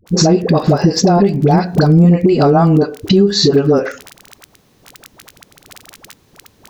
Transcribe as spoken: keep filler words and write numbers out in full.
site of a historic black community along the Puce River.